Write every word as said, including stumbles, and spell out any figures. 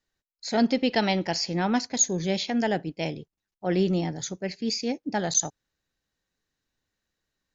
Són típicament carcinomes que sorgeixen de l'epiteli o línia de superfície de la zona.